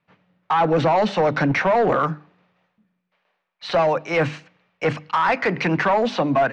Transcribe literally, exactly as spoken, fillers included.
I was also a controller. So if if I could control somebody,